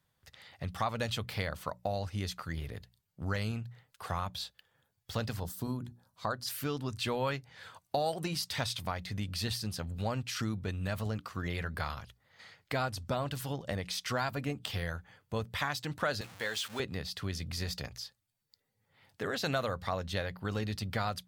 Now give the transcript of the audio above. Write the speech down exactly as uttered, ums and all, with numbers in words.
and providential care for all he has created. Rain, crops, plentiful food, hearts filled with joy, all these testify to the existence of one true benevolent Creator God. God's bountiful and extravagant care, both past and present, bears witness to his existence. There is another apologetic related to God's